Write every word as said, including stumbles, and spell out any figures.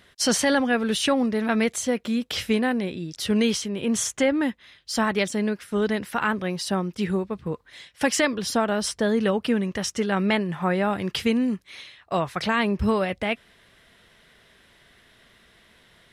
Så selvom revolutionen den var med til at give kvinderne i Tunesien en stemme, så har de altså endnu ikke fået den forandring, som de håber på. For eksempel så er der også stadig lovgivning, der stiller manden højere end kvinden. Og forklaringen på, at der ikke